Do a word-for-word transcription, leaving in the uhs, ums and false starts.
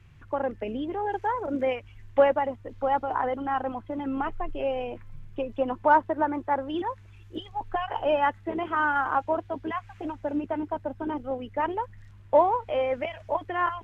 corren peligro, ¿verdad? Donde puede parecer, puede haber una remoción en masa que, que, que nos pueda hacer lamentar vidas, y buscar eh, acciones a, a corto plazo que nos permitan a estas personas reubicarlas o eh, ver otras